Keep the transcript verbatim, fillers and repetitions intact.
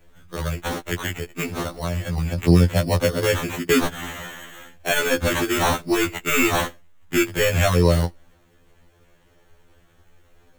Everybody knows they take it in that way, and we have to look at what that relationship is. And that person is, which is, is Ben Halliwell.